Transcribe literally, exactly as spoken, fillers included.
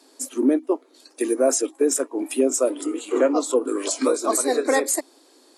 instrumento que le da certeza, confianza a los mexicanos sobre los resultados de las elecciones.